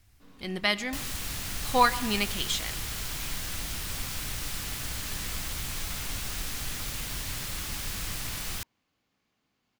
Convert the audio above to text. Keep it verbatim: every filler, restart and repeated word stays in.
In the bedroom, poor communication.